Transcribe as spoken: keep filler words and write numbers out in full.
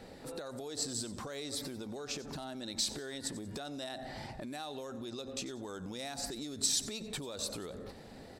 Lift our voices in praise through the worship time and experience. We've done that. And now, Lord, we look to your word, and we ask that you would speak to us through it.